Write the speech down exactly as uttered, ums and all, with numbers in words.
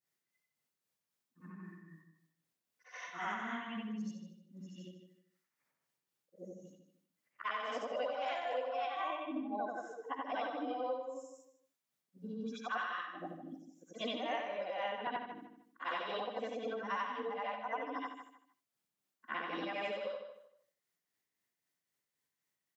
Ah, entendi, entendi. Aí você foi até moço, até meus vinte e quatro anos. Você era. Aí eu comecei a andar e olhar para trás. Aí minha